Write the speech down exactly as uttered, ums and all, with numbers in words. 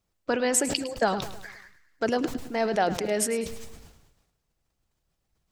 पर वैसा क्यों था? मतलब मैं बताती हूँ ऐसे।